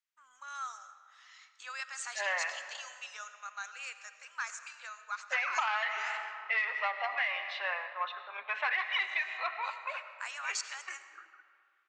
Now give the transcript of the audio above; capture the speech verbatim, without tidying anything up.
Mão. E eu ia pensar, gente, é. quem tem um milhão numa maleta, tem mais um milhão guardado. Tem mais, exatamente. É. Eu acho que eu também pensaria nisso. Aí eu acho que eu até...